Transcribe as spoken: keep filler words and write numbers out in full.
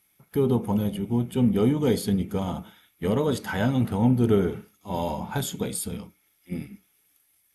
학교도 보내주고 좀 여유가 있으니까 여러 가지 다양한 경험들을 어, 할 수가 있어요. 음.